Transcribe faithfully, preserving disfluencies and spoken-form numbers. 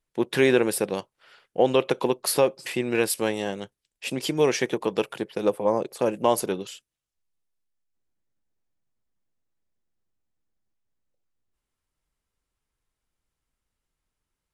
Bu Thriller mesela. on dört dakikalık kısa film resmen yani. Şimdi kim uğraşacak o kadar kliplerle falan, sadece dans ediyorlar.